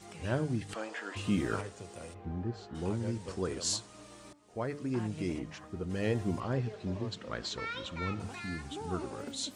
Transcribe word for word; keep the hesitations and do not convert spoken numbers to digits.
Now we find her here, in this lonely place, quietly engaged with a man whom I have convinced myself is one of Hume's murderers.